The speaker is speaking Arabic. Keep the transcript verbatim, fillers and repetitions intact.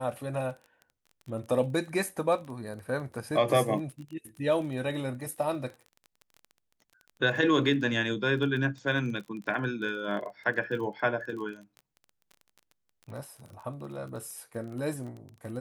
عارفينها. ما انت ربيت جيست برضه يعني، فاهم؟ انت اه ست طبعا. سنين في جيست يومي ريجولار جيست عندك. ده حلوة جدا يعني، وده يدل ان انت فعلا كنت عامل آه، حاجة حلوة وحالة حلوة يعني. بس الحمد لله، بس كان لازم كان